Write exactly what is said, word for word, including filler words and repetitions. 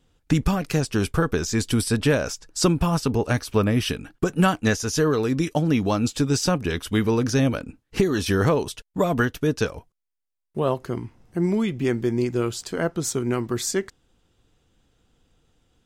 The podcaster's purpose is to suggest some possible explanation, but not necessarily the only ones to the subjects we will examine. Here is your host, Robert Bitto. Welcome, and muy bienvenidos to episode number six.